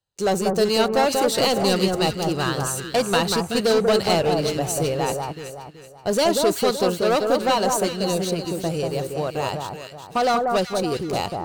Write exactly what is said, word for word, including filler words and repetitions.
lazítani akarsz és enni, amit megkívánsz. Egy másik videóban erről is beszélek. Az első fontos dolog, hogy válasz egy minőségű fehérjeforrást. Halak vagy csirke.